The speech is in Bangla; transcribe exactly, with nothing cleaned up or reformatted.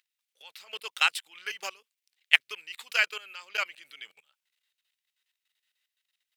কথা মতো কাজ করলেই ভালো। একদম নিখুঁত আয়তনের না হলে আমি কিন্তু নেব না।